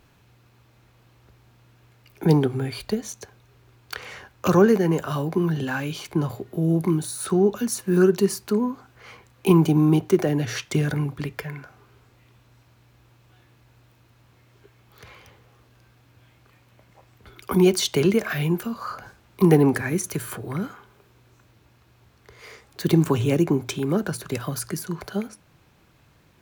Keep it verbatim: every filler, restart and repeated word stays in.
Wenn du möchtest, rolle deine Augen leicht nach oben, so als würdest du in die Mitte deiner Stirn blicken. Und jetzt stell dir einfach in deinem Geiste vor, zu dem vorherigen Thema, das du dir ausgesucht hast,